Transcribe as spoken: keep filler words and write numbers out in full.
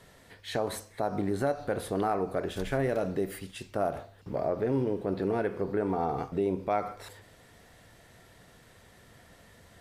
și-au stabilizat personalul care și așa era deficitar. Avem în continuare problema de impact